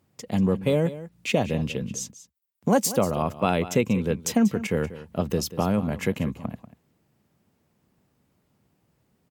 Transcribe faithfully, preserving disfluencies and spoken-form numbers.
and repair jet engines. Let's start off by taking the temperature of this biometric implant.